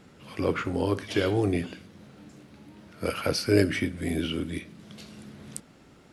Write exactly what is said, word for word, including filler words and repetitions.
حالا شما که جوونید و خسته نمیشید به این زودی.